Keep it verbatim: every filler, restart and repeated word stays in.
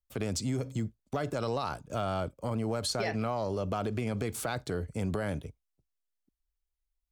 confidence. You you write that a lot uh, on your website yes. and all about it being a big factor in branding.